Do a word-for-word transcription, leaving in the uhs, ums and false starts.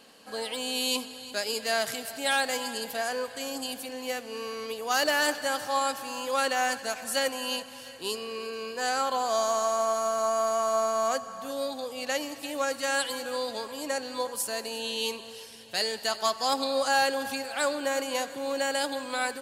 فإذا خفت عليه فألقيه في اليم ولا تخافي ولا تحزني إنا رادوه إليك وجاعلوه من المرسلين فالتقطه آل فرعون ليكون لهم عدوا